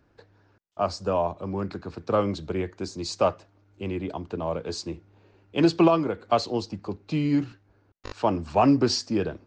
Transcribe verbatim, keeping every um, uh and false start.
as daar 'n moontlike vertrouensbreuk tussen die stad en hierdie amptenare is nie. En dit is belangrik as ons die kultuur van wanbesteding